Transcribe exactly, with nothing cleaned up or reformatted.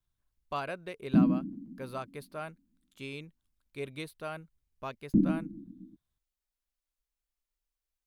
ਭਾਰਤ ਦੇ ਇਲਾਵਾ ਕਜ਼ਾਕਿਸਤਾਨ, ਚੀਨ, ਕਿਰਗਿਜ਼ਸਤਾਨ, ਪਾਕਿਸਤਾਨ